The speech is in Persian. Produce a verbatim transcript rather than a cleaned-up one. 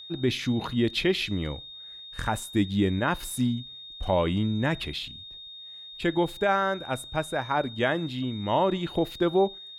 به شوخی چشمی و خستگی نفسی پایین نکشید که گفتند از پس هر گنجی ماری خفته و